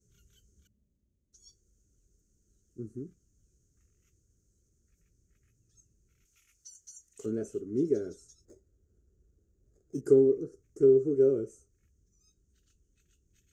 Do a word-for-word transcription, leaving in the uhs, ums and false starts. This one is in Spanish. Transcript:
Uh-huh. Con las hormigas. ¿Y cómo, cómo jugabas?